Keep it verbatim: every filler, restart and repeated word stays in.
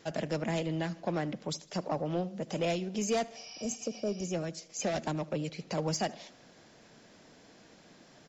አጠር ገብረ ኃይልና ኮማንድ ፖስት ተቋቁሞ በተለያዩ ጊዜያት አስቸኳይ ጊዜዎች ሲያወጣ መቆየቱ ይታወሳል።